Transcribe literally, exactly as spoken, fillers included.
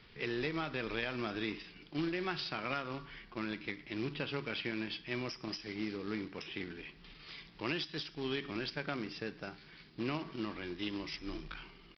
El lema del Real Madrid, un lema sagrado con el que en muchas ocasiones hemos conseguido lo imposible. Con este escudo y con esta camiseta no nos rendimos nunca.